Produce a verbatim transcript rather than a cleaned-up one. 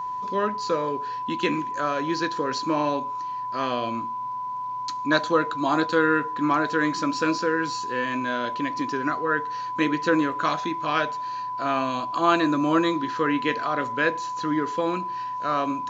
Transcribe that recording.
support, so you can uh, use it for small um, network monitor, monitoring some sensors and uh, connecting to the network. Maybe turn your coffee pot uh, on in the morning before you get out of bed through your phone. Um,